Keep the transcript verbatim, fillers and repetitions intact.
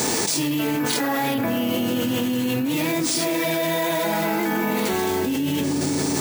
尽在你面前。